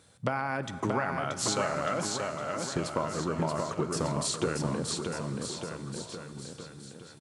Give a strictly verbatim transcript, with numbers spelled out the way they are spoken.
Bad grammar, Bad sir, sir, his father remarked with some sternness.